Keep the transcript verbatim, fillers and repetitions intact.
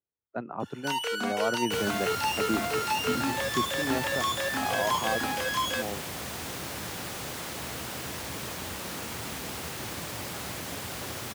Sen hatırlıyor musun ya? Var mıydı senin de? Hadi çektim ya. Aa, abi.